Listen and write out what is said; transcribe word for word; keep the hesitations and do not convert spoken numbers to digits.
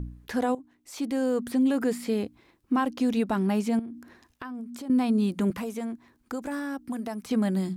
बोथोराव सिदोबजों लोगोसे मारक्युरि बांनायजों आं चेन्नाईनि दुंथाइजों गोब्राब मोन्दांथि मोनो।